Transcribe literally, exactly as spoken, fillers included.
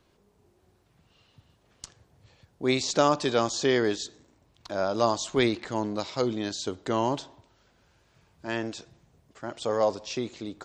We started our series uh, last week on the holiness of God, and perhaps I rather cheekily